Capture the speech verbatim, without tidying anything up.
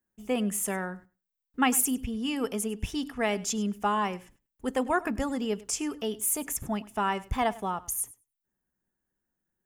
things, sir. My C P U is a Peak-Red Gen five with a workability of two eighty-six point five petaflops.